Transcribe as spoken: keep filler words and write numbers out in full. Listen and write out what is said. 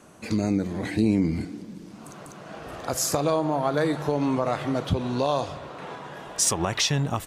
الرحمن الرحیم. السلام علیکم و رحمت الله. Selection of